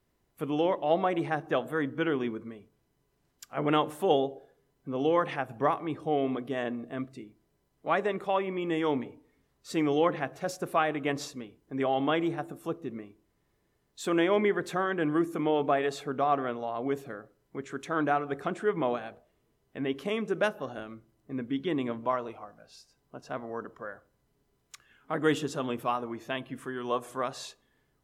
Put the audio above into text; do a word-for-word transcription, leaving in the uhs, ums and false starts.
For the Lord Almighty hath dealt very bitterly with me. I went out full, and the Lord hath brought me home again empty. Why then call ye me Naomi, seeing the Lord hath testified against me, and the Almighty hath afflicted me? So Naomi returned, and Ruth the Moabitess, her daughter-in-law, with her, which returned out of the country of Moab, and they came to Bethlehem in the beginning of barley harvest. Let's have a word of prayer. Our gracious Heavenly Father, we thank you for your love for us.